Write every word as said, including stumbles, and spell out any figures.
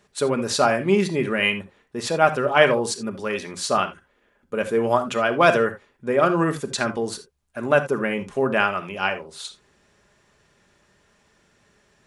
So when the Siamese need rain, they set out their idols in the blazing sun. But if they want dry weather, they unroof the temples and let the rain pour down on the idols.